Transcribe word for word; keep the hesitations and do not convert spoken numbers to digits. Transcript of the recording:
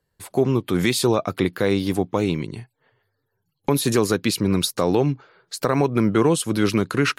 в комнату, весело окликая его по имени. Он сидел за письменным столом, старомодным бюро с выдвижной крышкой